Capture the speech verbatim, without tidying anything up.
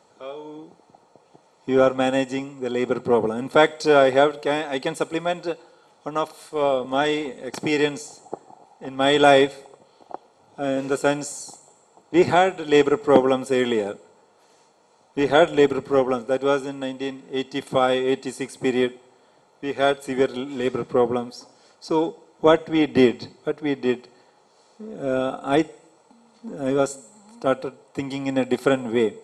how you are managing the labor problem. In fact, I have can, I can supplement one of uh, my experience in my life, uh, in the sense we had labor problems earlier. We had labor problems. That was in nineteen eighty-five eighty-six period. We had severe labor problems. So what we did, what we did, uh, I, I was started thinking in a different way.